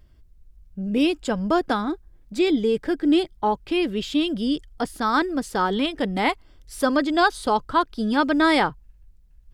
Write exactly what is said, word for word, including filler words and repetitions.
में चंभत आं जे लेखक ने औखे विशें गी असान मसालें कन्नै समझना सौखा कि'यां बनाया।